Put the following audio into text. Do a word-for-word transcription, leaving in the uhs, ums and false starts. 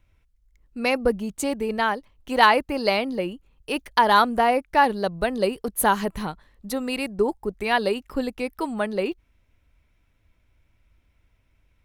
ਮੈਂ ਬਗੀਚੇ ਦੇ ਨਾਲ ਕਿਰਾਏ 'ਤੇ ਲੈਣ ਲਈ ਇੱਕ ਆਰਾਮਦਾਇਕ ਘਰ ਲੱਭਣ ਲਈ ਉਤਸ਼ਾਹਿਤ ਹਾਂ ਜੋ ਮੇਰੇ ਦੋ ਕੁੱਤਿਆਂ ਲਈ ਖੁੱਲ੍ਹ ਕੇ ਘੁੰਮਣ ਲਈ